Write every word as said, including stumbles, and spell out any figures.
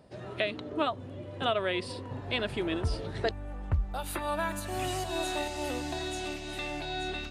Okay, well, another race in a few minutes. But